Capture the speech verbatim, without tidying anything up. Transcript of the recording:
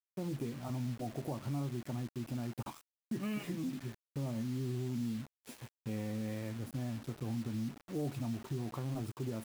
を見て、あの、もうここは必ず行かないといけないと、うん、いうふうに、えー、ですね、ちょっと本当に大きな目標を必ずクリアす